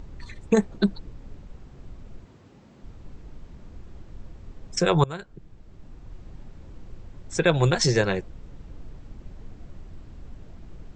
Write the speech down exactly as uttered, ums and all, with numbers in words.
それはもうな、それはもうなしじゃない。